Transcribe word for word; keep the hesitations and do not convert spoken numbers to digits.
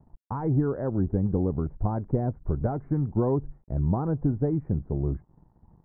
I Hear Everything delivers podcast production, growth, and monetization solutions.